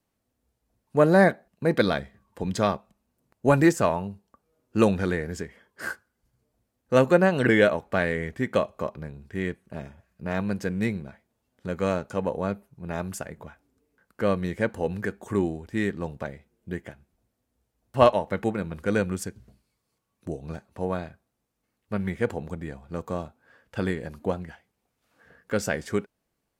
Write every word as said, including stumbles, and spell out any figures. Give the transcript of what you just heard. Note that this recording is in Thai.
วันแรกไม่เป็นไรผมชอบวันที่สองลงทะเลนี่สิ เราก็นั่งเรือออกไปที่เกาะเกาะหนึ่งที่อ่าน้ำมันจะนิ่งหน่อยแล้วก็เขาบอกว่าน้ำใสกว่าก็มีแค่ผมกับครูที่ลงไปด้วยกันพอออกไปปุ๊บเนี่ยมันก็เริ่มรู้สึกหวงละเพราะว่ามันมีแค่ผมคนเดียวแล้วก็ทะเลอันกว้างใหญ่ก็ใส่ชุด